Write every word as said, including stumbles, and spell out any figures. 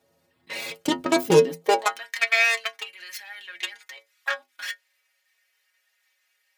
¿Qué prefieres, tener la cara de la Tigresa del Oriente o